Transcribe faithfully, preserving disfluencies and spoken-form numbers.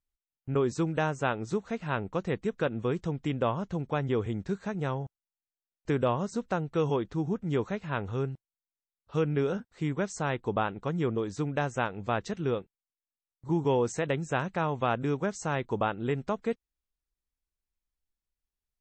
Nội dung đa dạng giúp khách hàng có thể tiếp cận với thông tin đó thông qua nhiều hình thức khác nhau. Từ đó giúp tăng cơ hội thu hút nhiều khách hàng hơn. Hơn nữa, khi website của bạn có nhiều nội dung đa dạng và chất lượng, Google sẽ đánh giá cao và đưa website của bạn lên top kết